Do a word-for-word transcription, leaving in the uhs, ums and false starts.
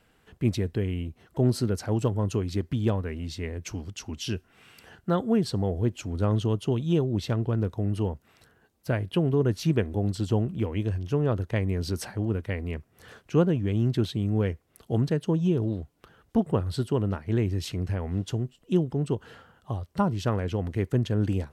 并且对公司的财务状况做一些必要的一些 处, 处置。那为什么我会主张说做业务相关的工作，在众多的基本功之中有一个很重要的概念是财务的概念？主要的原因就是因为我们在做业务，不管是做的哪一类的形态，我们从业务工作、呃、大体上来说我们可以分成两